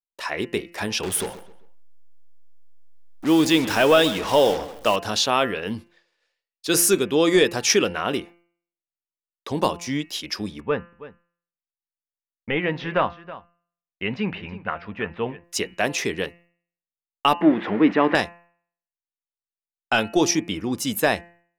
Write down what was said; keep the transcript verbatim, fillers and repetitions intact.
台北看守所。入境台湾以后，到他杀人，这四个多月他去了哪里？佟宝驹提出疑问。没人知道。连敬平拿出卷宗，简单确认。阿布从未交代。按过去笔录记载，